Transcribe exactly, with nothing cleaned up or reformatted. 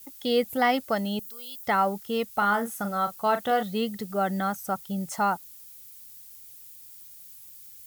केचलाई पनि दुई टाउके पालसँग cutter rigged गर्न सकिन्छ।